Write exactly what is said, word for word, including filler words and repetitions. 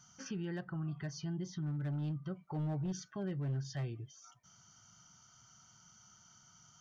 Recibió la comunicación de su nombramiento como obispo de Buenos Aires.